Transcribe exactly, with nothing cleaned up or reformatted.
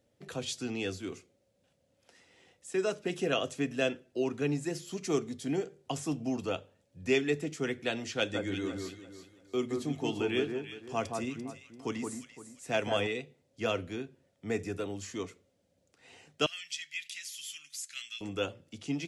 kaçtığını yazıyor. Sedat Peker'e atfedilen organize suç örgütünü asıl burada devlete çöreklenmiş halde Tabii görüyoruz. görüyoruz. Örgütün kolları parti, polis, sermaye, yargı, medyadan oluşuyor. Daha önce bir kez Susurluk skandalında, ikinci